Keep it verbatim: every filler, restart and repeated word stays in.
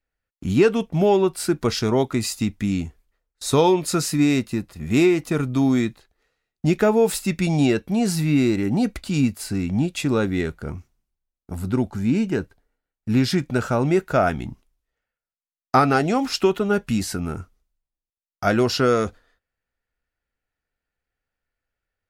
Едут молодцы по широкой степи. Солнце светит, ветер дует. Никого в степи нет, ни зверя, ни птицы, ни человека. Вдруг видят, лежит на холме камень, а на нем что-то написано. Алеша